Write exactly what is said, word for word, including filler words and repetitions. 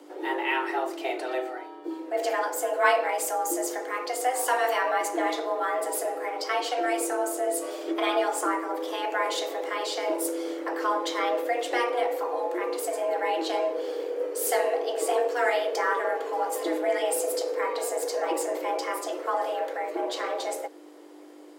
and our healthcare delivery. We've developed some great resources for practices. Some of our most notable ones are some accreditation resources, an annual cycle of care brochure for patients, a cold chain fridge magnet for all practices in the region, some exemplary data reports that have really assisted practices to make some fantastic quality improvement changes.